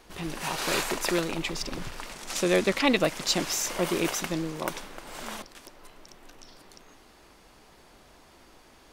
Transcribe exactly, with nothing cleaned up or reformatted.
Dependent pathways. It's really interesting. So they're, they're kind of like the chimps or the apes of the New World.